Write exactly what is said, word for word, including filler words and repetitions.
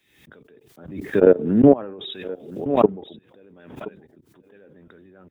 Adică nu are rost să iau, nu are rost să putere mai mare decât puterea de încălzire